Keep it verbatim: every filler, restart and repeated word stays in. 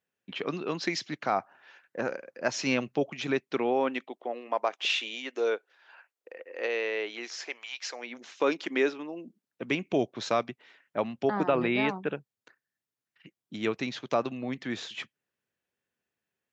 Eu não eu não sei explicar. É assim, é um pouco de eletrônico com uma batida, eh, e eles remixam, e o funk mesmo não é bem pouco, sabe. É um pouco da Ah, legal. letra, e eu tenho escutado muito isso, tipo